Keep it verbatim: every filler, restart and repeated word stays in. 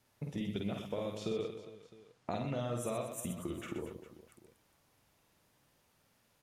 die benachbarte Anasazi-Kultur.